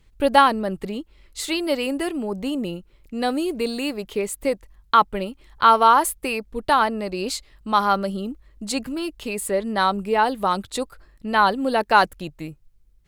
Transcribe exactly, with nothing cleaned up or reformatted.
ਪ੍ਰਧਾਨ ਮੰਤਰੀ, ਸ਼੍ਰੀ ਨਰਿੰਦਰ ਮੋਦੀ ਨੇ ਨਵੀਂ ਦਿੱਲੀ ਵਿਖੇ ਸਥਿਤ ਆਪਣੇ ਆਵਾਸ ਤੇ ਭੂਟਾਨ ਨਰੇਸ਼ ਮਹਾਮਹਿਮ ਜਿਗਮੇ ਖੇਸਰ ਨਾਮਗਯਾਲ ਵਾਂਗਚੁਕ ਨਾਲ ਮੁਲਾਕਾਤ ਕੀਤੀ।